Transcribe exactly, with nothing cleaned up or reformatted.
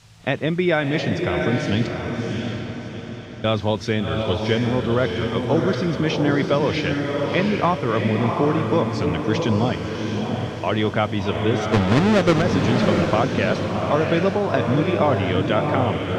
At M B I Missions Conference nineteen, Oswald Sanders was General Director of Overseas Missionary Fellowship and the author of more than forty books on the Christian life. Audio copies of this and many other messages from the podcast are available at moody audio dot com.